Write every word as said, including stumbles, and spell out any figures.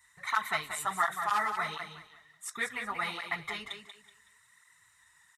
cafe somewhere far away, scribbling away and dating.